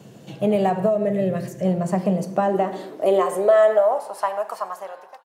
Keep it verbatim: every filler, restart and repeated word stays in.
en el abdomen, en el, mas- en el masaje en la espalda, en las manos, o sea, no hay cosa más erótica.